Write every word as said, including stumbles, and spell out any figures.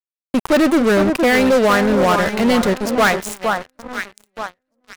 He quitted the room, carrying the wine and water, and entered his wife's.